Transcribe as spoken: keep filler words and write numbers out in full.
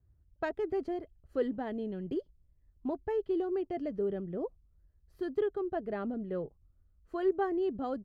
పకదఝర్ ఫుల్బానీ నుండి ముప్పై కిలోమీటర్ల దూరంలో సుద్రుకుంప గ్రామంలో ఫుల్బానీ బౌద్ధ్